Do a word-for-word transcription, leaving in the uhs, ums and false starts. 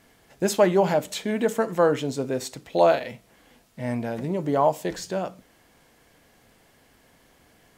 This way you'll have two different versions of this to play, and uh, then you'll be all fixed up.